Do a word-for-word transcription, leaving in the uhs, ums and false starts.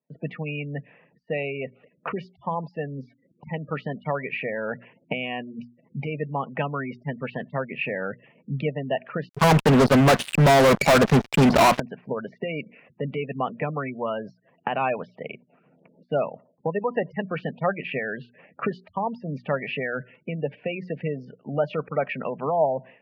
between, say, Chris Thompson's ten percent target share and David Montgomery's ten percent target share, given that Chris Thompson was a much smaller part of his team's offense at Florida State than David Montgomery was at Iowa State. So, while they both had ten percent target shares, Chris Thompson's target share, in the face of his lesser production overall,